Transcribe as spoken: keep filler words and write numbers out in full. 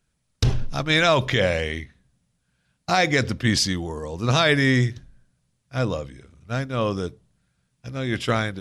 I mean, okay. I get the P C world. And Heidi, I love you. And I know that, I know you're trying to